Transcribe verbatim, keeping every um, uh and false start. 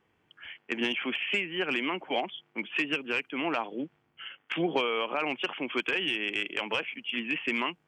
eh bien, il faut saisir les mains courantes, donc saisir directement la roue pour euh, ralentir son fauteuil et, et en bref, utiliser ses mains